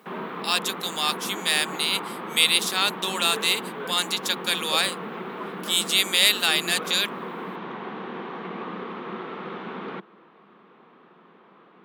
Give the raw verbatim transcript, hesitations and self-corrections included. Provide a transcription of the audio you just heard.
अज्ज कामाक्षी मैम ने मेरे शा दौड़ा दे पंज चक्कर लोआए की जे में लाइना च